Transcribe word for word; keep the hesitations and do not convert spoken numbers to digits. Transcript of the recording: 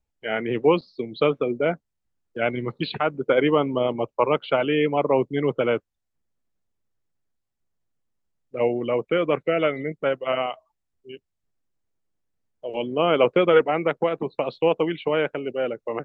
يعني بص المسلسل ده، يعني مفيش حد تقريبا ما ما اتفرجش عليه مره واثنين وثلاثه. لو لو تقدر فعلا ان انت يبقى، والله لو تقدر يبقى عندك وقت، بس اصل هو طويل شويه خلي بالك، فما